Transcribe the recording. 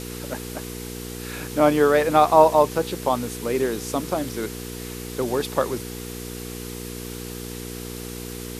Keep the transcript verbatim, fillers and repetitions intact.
No, and you're right, and I'll, I'll, I'll touch upon this later, is sometimes the, the worst part was